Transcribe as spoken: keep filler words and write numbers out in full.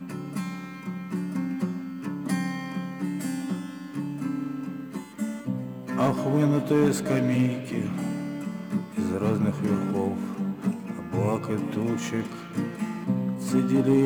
Ах, вынутые скамейки из разных верхов, облака тучек цедили